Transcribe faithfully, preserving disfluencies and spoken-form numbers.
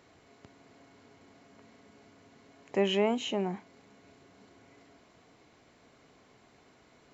ты женщина